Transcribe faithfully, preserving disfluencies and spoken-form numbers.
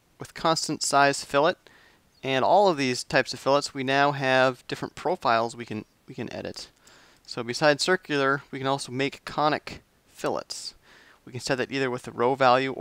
with constant size fillet, and all of these types of fillets we now have different profiles we can we can edit. So besides circular, we can also make conic fillets. We can set that either with the row value